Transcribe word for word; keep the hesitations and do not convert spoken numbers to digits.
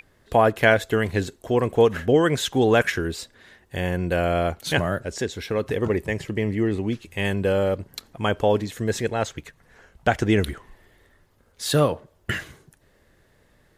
podcast during his quote-unquote boring school lectures. And uh, smart. Yeah, that's it. So shout out to everybody. Thanks for being viewers of the week. And uh, my apologies for missing it last week. Back to the interview. So